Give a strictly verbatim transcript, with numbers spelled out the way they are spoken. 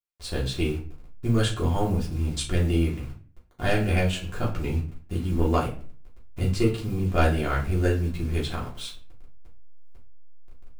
says he, you must go home with me and spend the evening. I am to have some company that you will like. And taking me by the arm, he led me to his house.